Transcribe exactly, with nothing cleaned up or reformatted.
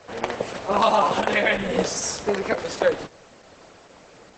Oh, there it is. There's a couple of straight.